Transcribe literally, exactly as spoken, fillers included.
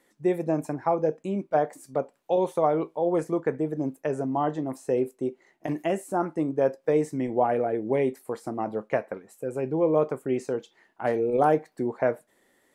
dividends and how that impacts, but also I always look at dividends as a margin of safety and as something that pays me while I wait for some other catalyst. As I do a lot of research, I like to have